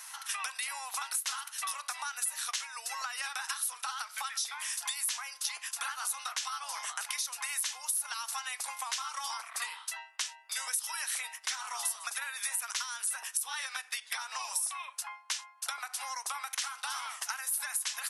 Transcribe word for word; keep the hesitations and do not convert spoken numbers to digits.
بندي يوم van de straat, grote mannen zeggen Bilula, jij bent echt soldaat en fatje. Die is mijn G, brada zonder parol. En Kishon die is boos, slaaf van en kom van Marok. Nee, nu is goeie geen garros. Met redden die zijn aan, ze zwaaien met die ganos. Ben met Moro, ben met Kanda. Er is zes,